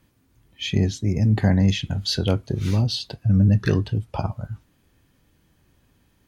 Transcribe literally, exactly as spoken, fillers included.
She is the incarnation of seductive lust and manipulative power.